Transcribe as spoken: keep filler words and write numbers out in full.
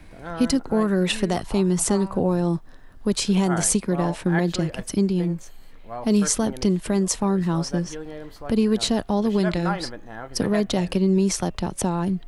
He took orders for that famous Seneca oil, which he had the secret of from Red Jacket's Indians. And he slept in friends' farmhouses, but he would shut all the windows, so Red Jacket and me slept outside.